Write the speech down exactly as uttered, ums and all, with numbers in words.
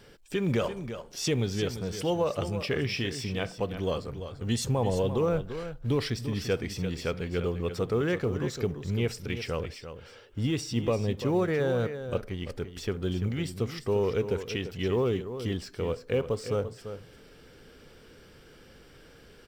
Фингал. Всем известное слово, означающее синяк под глазом. Весьма молодое, до шестидесятых-семидесятых годов двадцатого века в русском не встречалось. Есть ебаная теория от каких-то псевдолингвистов, что это в честь героя кельтского эпоса